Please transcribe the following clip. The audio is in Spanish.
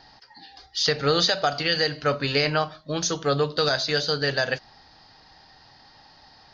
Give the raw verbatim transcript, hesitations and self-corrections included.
Se produce a partir del propileno, un subproducto gaseoso de la refrigeración.